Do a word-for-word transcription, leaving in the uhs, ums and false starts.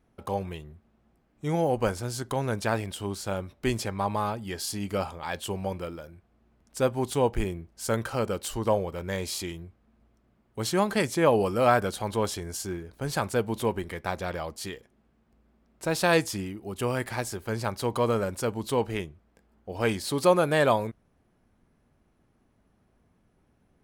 公民。因为我本身是工人家庭出身，并且妈妈也是一个很爱做梦的人，这部作品深刻地触动我的内心。我希望可以借由我热爱的创作形式，分享这部作品给大家了解。在下一集，我就会开始分享《做勾的人》这部作品，我会以书中的内容